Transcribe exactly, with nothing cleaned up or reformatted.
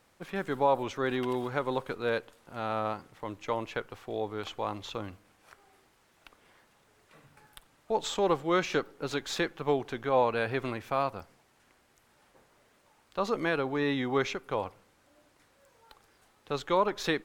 If you have your Bibles ready, we'll have a look at that uh, from John chapter four, verse one soon. What sort of worship is acceptable to God, our Heavenly Father? Does it matter where you worship God? Does God accept